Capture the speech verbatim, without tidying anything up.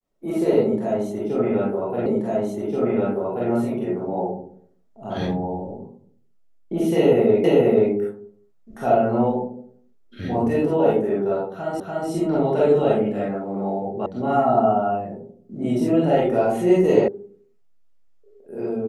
異性に対して興味があるか分かり、に対して興味があるか分かりませんけれども、あはい。の、異性からのモはい。テ度合いというか、関関心の持たれ度合いみたいなものは、まあ、にじゅう代かせいぜい、